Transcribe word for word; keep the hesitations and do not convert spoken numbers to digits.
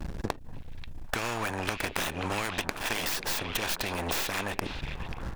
Go and look at that morbid face suggesting insanity.